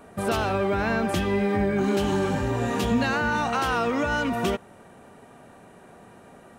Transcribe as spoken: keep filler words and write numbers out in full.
Around you. Now I run from